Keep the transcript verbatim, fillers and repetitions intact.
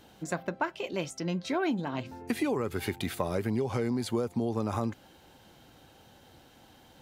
off the bucket list and enjoying life. If you're over fifty-five and your home is worth more than a hundred